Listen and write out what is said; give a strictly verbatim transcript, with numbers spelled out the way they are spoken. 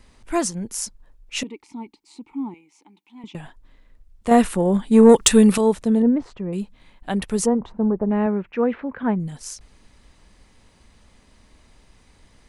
Presents should excite surprise and pleasure. Therefore, you ought to involve them in a mystery and present them with an air of joyful kindness.